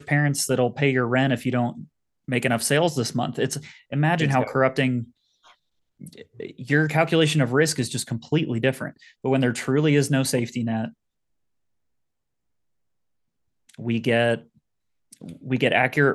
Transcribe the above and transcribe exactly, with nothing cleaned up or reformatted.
parents that'll pay your rent if you don't make enough sales this month. It's imagine it's how good. corrupting your calculation of risk is just completely different. But when there truly is no safety net, we get, we get accurate